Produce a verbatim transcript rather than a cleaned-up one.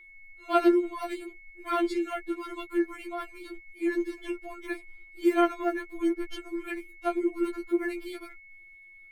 மலரும் மாலையும் நாஞ்சி நாட்டு மருமக்கள் வழிவான்மையும் எழுந்தங்கள் போன்ற ஏராளமான புகழ்பெற்ற நூல்களை தமிழ் உலகுக்கு வழங்கியவர்.